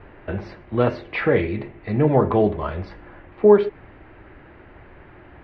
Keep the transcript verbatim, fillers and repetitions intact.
less trade, and no more gold mines forced